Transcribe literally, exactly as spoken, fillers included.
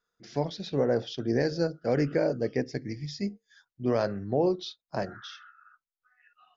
Força sobre la solidesa teòrica d'aquest sacrifici durant molts anys.